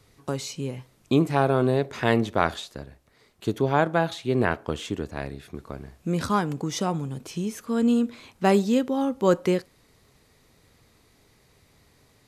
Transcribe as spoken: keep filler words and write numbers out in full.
نقاشیه. این ترانه پنج بخش داره که تو هر بخش یه نقاشی رو تعریف میکنه. میخوایم گوشامون رو تیز کنیم و یه بار با دقت